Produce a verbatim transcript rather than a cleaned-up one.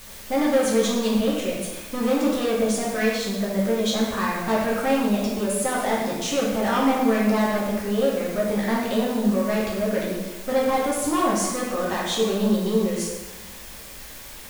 None of those Virginian patriots, who vindicated their separation from the British Empire by proclaiming it to be a self-evident truth that all men were endowed by the Creator with an unalienable right to liberty, would have had the smallest scruple about shooting any negroes.